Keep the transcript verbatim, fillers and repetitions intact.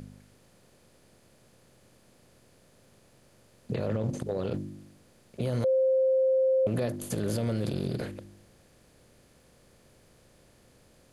يا رب ولا يا ن... رجعت لزمن ال